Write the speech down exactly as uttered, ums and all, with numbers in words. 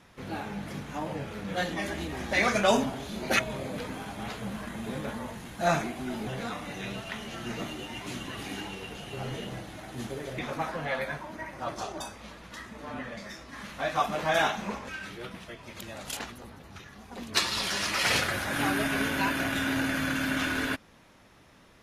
Tay nó cần đúng. À. Kita masuk hari ini. Hai sọc nó thấy à?